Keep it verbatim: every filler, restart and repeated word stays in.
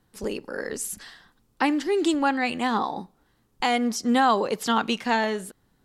flavors. I'm drinking one right now. And no, it's not because